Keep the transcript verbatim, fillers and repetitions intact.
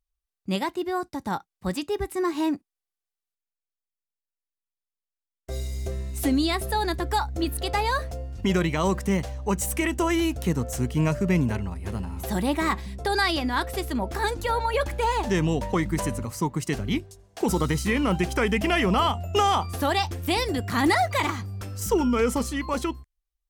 ネガティブ夫とポジティブ妻編。住みやすそうなとこ見つけたよ。緑が多くて落ち着けるといいけど、通勤が不便になるのは嫌だな。それが都内へのアクセスも環境も良くて、でも保育施設が不足してたり、子育て支援なんて期待できないよな。なあ、それ全部叶うから。そんな優しい場所